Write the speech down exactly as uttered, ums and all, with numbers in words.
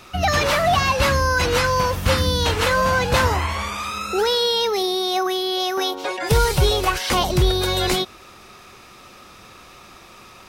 Lulu ya Lulu, في لولو. وي وي وي وي، دودي لحق ليلي.